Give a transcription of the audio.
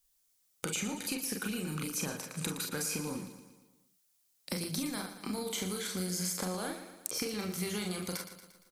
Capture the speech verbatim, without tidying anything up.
«Почему птицы клином летят?» — вдруг спросил он. Регина молча вышла из-за стола, сильным движением под